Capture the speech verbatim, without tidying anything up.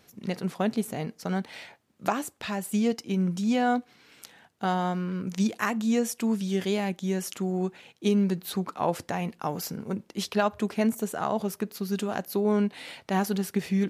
nett und freundlich sein, sondern was passiert in dir, ähm, wie agierst du, wie reagierst du in Bezug auf dein Außen. Und ich glaube, du kennst das auch, es gibt so Situationen, da hast du das Gefühl,